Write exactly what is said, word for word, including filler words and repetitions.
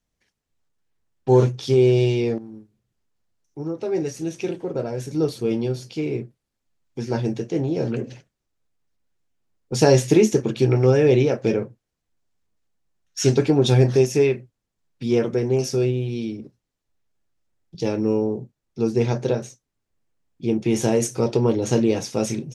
porque uno también les tienes que recordar a veces los sueños que pues la gente tenía, ¿no? O sea, es triste porque uno no debería, pero siento que mucha gente se pierde en eso y ya no los deja atrás y empieza es, a tomar las salidas fáciles.